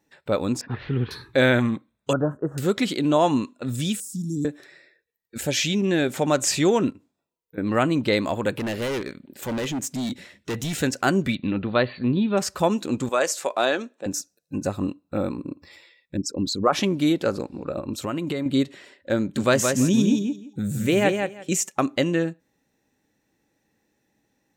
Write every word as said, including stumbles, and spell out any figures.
bei uns. Absolut. Ähm, und das ist wirklich enorm, wie viele verschiedene Formationen im Running Game auch oder generell Formations, die der Defense anbieten und du weißt nie, was kommt und du weißt vor allem, wenn es in Sachen, ähm, wenn es ums Rushing geht, also oder ums Running Game geht, ähm, du, du weißt, weißt nie, wer, wer ist am Ende